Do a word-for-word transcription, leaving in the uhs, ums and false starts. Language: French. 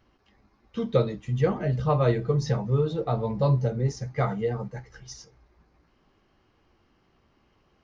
Tout en étudiant, elle travaille comme serveuse avant d'entamer sa carrière d'actrice.